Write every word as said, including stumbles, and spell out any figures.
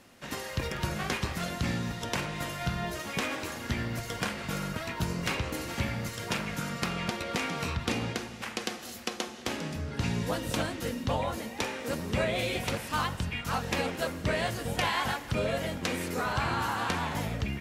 One Sunday morning, the breeze was hot. I felt the presence that I couldn't describe.